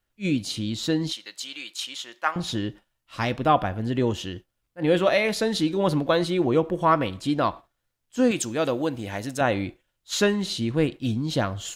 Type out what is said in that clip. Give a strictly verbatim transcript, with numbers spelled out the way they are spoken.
预期升息的几率其实当时还不到 百分之六十。 那你会说，哎，升息跟我什么关系？我又不花美金哦。最主要的问题还是在于升息会影响